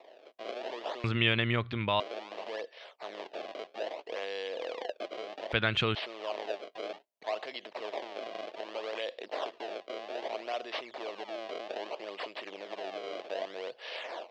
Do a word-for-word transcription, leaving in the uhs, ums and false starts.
bir önemi yok değil mi? Bağ Beden çalışıyorsunuz ama parka gidip onunla böyle neredeyse ilk orada konuşmuyorsun tribüne falan böyle